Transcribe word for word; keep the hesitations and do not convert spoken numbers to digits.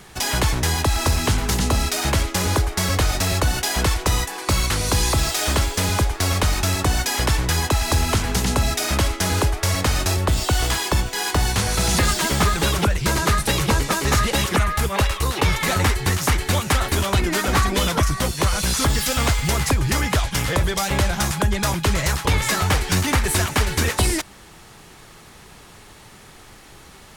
Everybody in the house, now you know I'm getting apple sample. You need the sample, bitch.